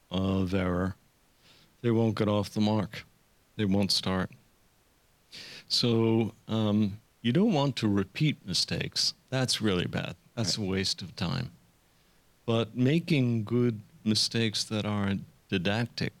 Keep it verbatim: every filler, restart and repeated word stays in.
of error, they won't get off the mark. They won't start. So um, you don't want to repeat mistakes. That's really bad. That's right. A waste of time. But making good mistakes that are didactic,